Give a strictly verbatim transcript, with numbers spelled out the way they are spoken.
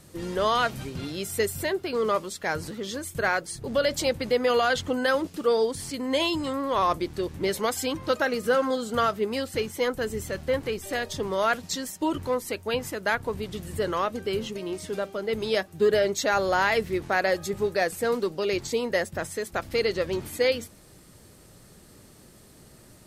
nove e sessenta e um novos casos registrados, o boletim epidemiológico não trouxe nenhum óbito. Mesmo assim, totalizamos nove mil seiscentos e setenta e sete mortes por consequência da covid dezenove desde o início da pandemia. Durante a live para a divulgação do boletim desta sexta-feira, dia vinte e seis,